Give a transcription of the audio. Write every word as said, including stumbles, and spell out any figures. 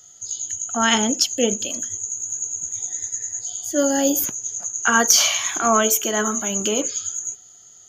and printing. So guys आज और इसके अलावा हम पढ़ेंगे